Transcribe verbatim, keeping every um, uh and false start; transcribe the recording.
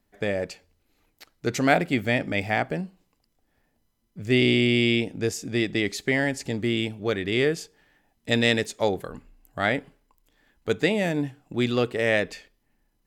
that the traumatic event may happen. The this the the experience can be what it is, and then it's over, right? But then we look at